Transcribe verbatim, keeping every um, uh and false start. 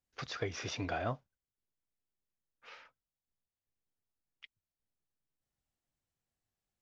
스포츠가 있으신가요?